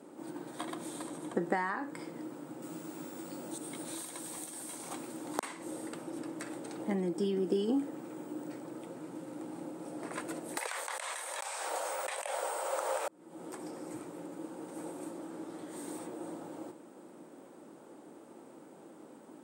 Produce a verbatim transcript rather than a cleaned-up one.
the back, and the D V D.